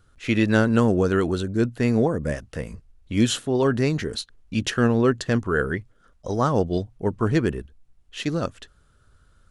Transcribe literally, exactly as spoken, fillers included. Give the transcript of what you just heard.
She did not know whether it was a good thing or a bad thing, useful or dangerous, eternal or temporary, allowable or prohibited. She loved.